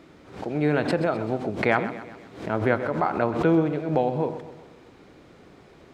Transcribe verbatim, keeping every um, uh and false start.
cũng như là chất lượng vô cùng kém. Việc các bạn đầu tư những cái bộ